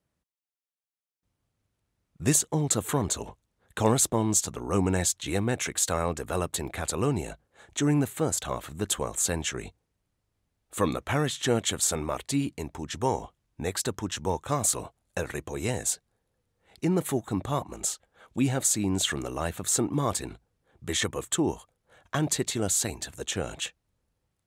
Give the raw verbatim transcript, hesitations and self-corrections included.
This altar frontal corresponds to the Romanesque geometric style developed in Catalonia during the first half of the twelfth century. From the parish church of Saint Martí in Puigbo, next to Puigbo Castle, El Ripollès, in the four compartments we have scenes from the life of Saint Martin, Bishop of Tours and titular saint of the church.